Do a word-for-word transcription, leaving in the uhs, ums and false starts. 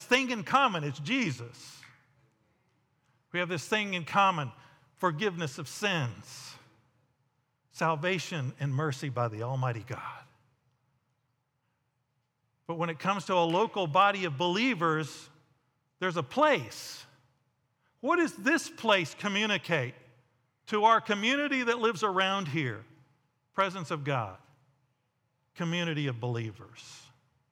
thing in common. It's Jesus. We have this thing in common, forgiveness of sins, salvation and mercy by the Almighty God. But when it comes to a local body of believers, there's a place. What does this place communicate to our community that lives around here? Presence of God, community of believers.